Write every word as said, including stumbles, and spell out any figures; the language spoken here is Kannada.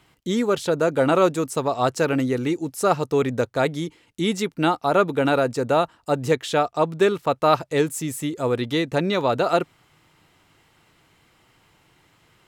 ಈ ವರ್ಷದ ಗಣರಾಜ್ಯೋತ್ಸವ ಆಚರಣೆಯಲ್ಲಿ ಉತ್ಸಾಹ ತೋರಿದ್ದಕ್ಕಾಗಿ ಈಜಿಪ್ಟ್ನ ಅರಬ್ ಗಣರಾಜ್ಯದ ಅಧ್ಯಕ್ಷ ಅಬ್ದೆಲ್ ಫತಾಹ್ ಎಲ್ ಸಿಸಿ ಅವರಿಗೆ ಧನ್ಯವಾದ ಅರ್ಪಿಸಿದ್ದಾರೆ.